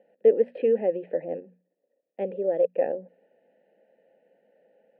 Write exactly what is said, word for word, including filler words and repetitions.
It was too heavy for him, and he let it go.